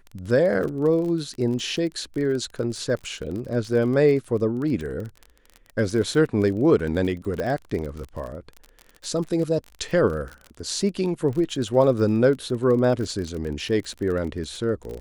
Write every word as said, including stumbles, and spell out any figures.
there rose in Shakespeare's conception, as there may for the reader, as there certainly would in any good acting of the part, something of that terror, the seeking for which is one of the notes of romanticism in Shakespeare and his circle.